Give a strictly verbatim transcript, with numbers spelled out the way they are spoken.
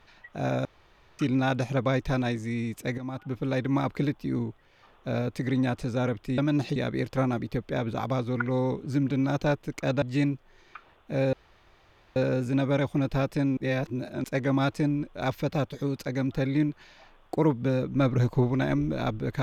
ኢልና ድሕረ ባይታ ናይዚ ጸገማት ብፍላይ ድማ ኣብ ክልቲኡ ትግርኛ ተዛረብቲ መንሕያ ኣብ ኤርትራን ኣብ ኢትዮጵያ ብዛዕባ ዘሎ ዝምድናታት ቀዳጅን ዝነበረ ኩነታትን ጸገማትን ኣፈታትሑ ጸገምተልን ቁርብ መብርህ ክህቡና እዮም ኣብ